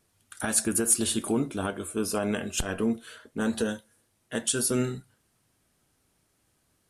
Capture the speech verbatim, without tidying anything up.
Als gesetzliche Grundlage für seine Entscheidung nannte Acheson